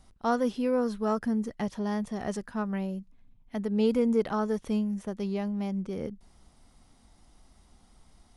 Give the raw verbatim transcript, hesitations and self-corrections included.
All the heroes welcomed Atalanta as a comrade, and the maiden did all the things that the young men did.